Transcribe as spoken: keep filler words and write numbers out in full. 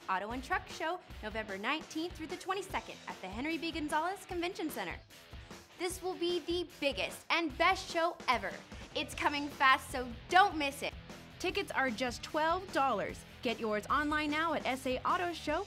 Auto and Truck Show, November nineteenth through the twenty-second at the Henry B. Gonzalez Convention Center. This will be the biggest and best show ever. It's coming fast, so don't miss it. Tickets are just twelve dollars. Get yours online now at S A auto show